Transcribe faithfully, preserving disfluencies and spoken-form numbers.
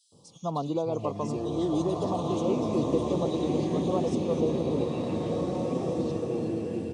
నా మంజుల గారి పర్ఫార్మెన్స్ ఇదైతే మనకి ఇదైతే మనకి కొంచెం అనేసి